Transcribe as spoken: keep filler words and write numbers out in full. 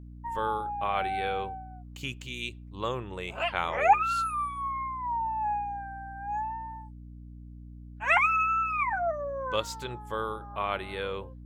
Fur Audio, Kiki Lonely Howls. Bustin' Fur Audio,